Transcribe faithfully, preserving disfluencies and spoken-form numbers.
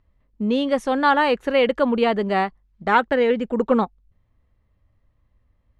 நீங்க சொன்னாலாம் எக்ஸ்ரே எடுக்க முடியாதுங்க. டாக்டர் எழுதி குடுக்கணும்.